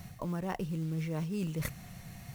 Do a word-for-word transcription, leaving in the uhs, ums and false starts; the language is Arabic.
أمرائه المجاهيل